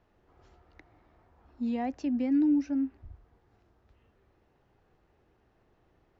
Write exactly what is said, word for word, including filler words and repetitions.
я тебе нужен